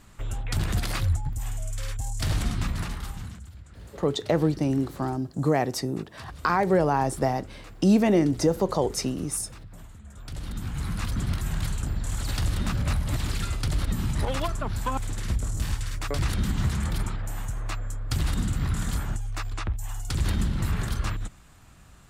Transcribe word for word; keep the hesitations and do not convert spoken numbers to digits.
Approach everything from gratitude. I realized that even in difficulties, oh, what the fuck?